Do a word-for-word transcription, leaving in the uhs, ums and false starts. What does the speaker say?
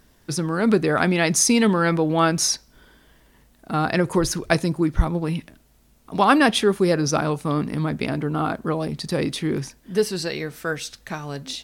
There's a marimba there. I mean, I'd seen a marimba once, uh, and of course, I think we probably... Well, I'm not sure if we had a xylophone in my band or not, really, to tell you the truth. This was at your first college